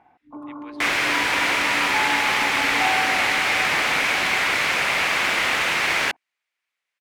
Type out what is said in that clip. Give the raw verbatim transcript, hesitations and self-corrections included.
Y pues...